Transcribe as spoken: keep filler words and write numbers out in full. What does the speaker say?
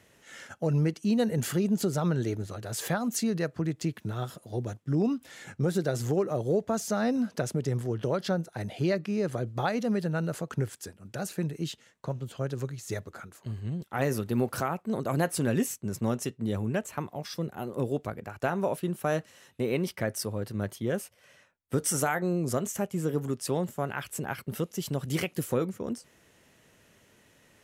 und mit ihnen in Frieden zusammenleben soll. Das Fernziel der Politik nach Robert Blum müsse das Wohl Europas sein, das mit dem Wohl Deutschlands einhergehe, weil beide miteinander verknüpft sind. Und das, finde ich, kommt uns heute wirklich sehr bekannt vor. Mhm. Also Demokraten und auch Nationalisten des neunzehnten Jahrhunderts haben auch schon an Europa gedacht. Da haben wir auf jeden Fall eine Ähnlichkeit zu heute, Matthias. Würdest du sagen, sonst hat diese Revolution von achtzehnhundertachtundvierzig noch direkte Folgen für uns?